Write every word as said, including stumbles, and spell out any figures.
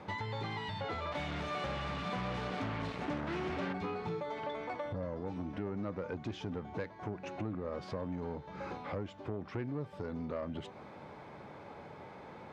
Welcome to another edition of Back Porch Bluegrass. I'm your host Paul Trenwith, and I'm just